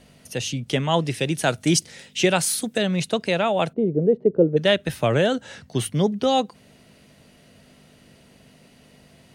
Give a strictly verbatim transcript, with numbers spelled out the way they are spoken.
și chemau diferiți artiști și era super mișto că erau artiști. Gândește că îl vedeai pe Pharrell cu Snoop Dogg,